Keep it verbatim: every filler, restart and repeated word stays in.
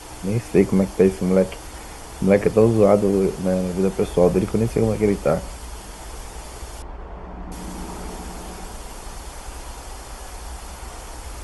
Nem sei como é que tá esse moleque. O moleque é tão zoado na vida pessoal dele que eu nem sei como é que ele tá.